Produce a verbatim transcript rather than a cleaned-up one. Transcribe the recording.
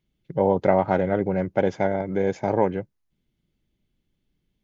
o trabajar en alguna empresa de desarrollo.